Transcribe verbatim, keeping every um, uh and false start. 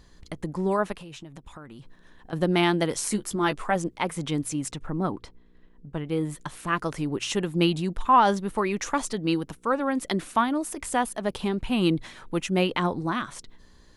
at the glorification of the party, of the man that it suits my present exigencies to promote. But it is a faculty which should have made you pause before you trusted me with the furtherance and final success of a campaign which may outlast